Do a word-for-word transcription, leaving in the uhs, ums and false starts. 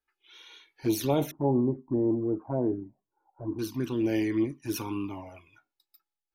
His lifelong nickname was Harry, and his middle name is unknown.